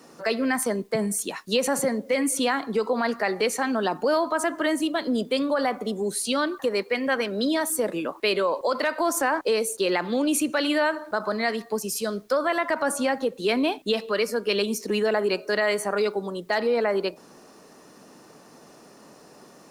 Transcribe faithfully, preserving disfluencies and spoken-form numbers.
Acá hay una sentencia y esa sentencia yo como alcaldesa no la puedo pasar por encima ni tengo la atribución que dependa de mí hacerlo. Pero otra cosa es que la municipalidad va a poner a disposición toda la capacidad que tiene y es por eso que le he instruido a la directora de Desarrollo Comunitario y a la directora